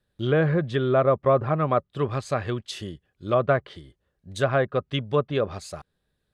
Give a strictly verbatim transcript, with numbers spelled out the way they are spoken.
ଲେହ୍ ଜିଲ୍ଲାର ପ୍ରଧାନ ମାତୃଭାଷା ହେଉଛି ଲଦାଖୀ, ଯାହା ଏକ ତିବ୍ବତୀୟ ଭାଷା ।